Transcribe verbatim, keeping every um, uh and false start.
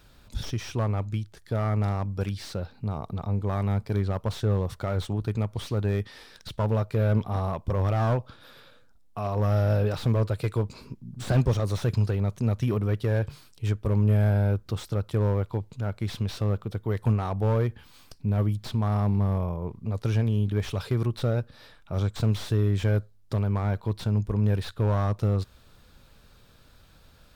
přišla nabídka na Brise, na, na Anglána, který zápasil v K S V teď naposledy s Pavlakem a prohrál. Ale já jsem byl tak jako, jsem pořád zaseknutý na, na té odvetě, že pro mě to ztratilo jako nějaký smysl, jako takový jako náboj. Navíc mám natržený dvě šlachy v ruce a řekl jsem si, že to nemá jako cenu pro mě riskovat.